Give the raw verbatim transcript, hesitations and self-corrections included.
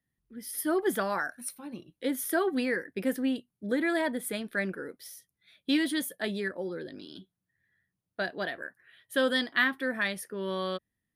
It was so bizarre. That's funny. It's so weird because we literally had the same friend groups. He was just a year older than me. But whatever. So then after high school,